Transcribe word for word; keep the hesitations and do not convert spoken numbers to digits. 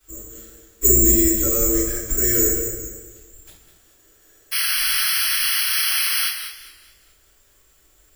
in the Tarawih prayer.